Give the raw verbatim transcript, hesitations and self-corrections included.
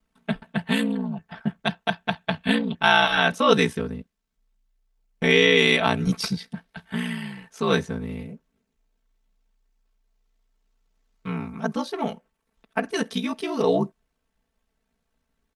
ああ、そうですよね。ええあ、日、そうですよね。うん。まあ、どうしても、ある程度企業規模が大